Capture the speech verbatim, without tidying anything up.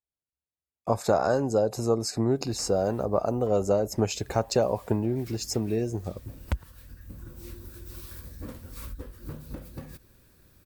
Auf der einen Seite soll es gemütlich sein, aber andererseits möchte Katja auch genügend Licht zum Lesen haben.